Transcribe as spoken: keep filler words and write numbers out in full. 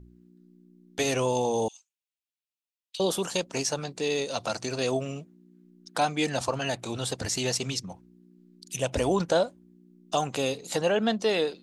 Pero todo surge precisamente a partir de un cambio en la forma en la que uno se percibe a sí mismo. Y la pregunta, aunque generalmente